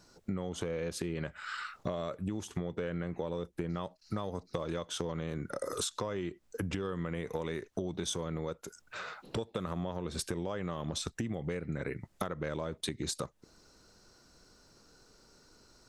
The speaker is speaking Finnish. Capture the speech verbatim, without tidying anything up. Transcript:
nousee esiin. Just muuten ennen kuin aloitettiin nauhoittaa jaksoa, niin Sky Germany oli uutisoinut, että Tottenham mahdollisesti lainaamassa Timo Wernerin R B Leipzigistä.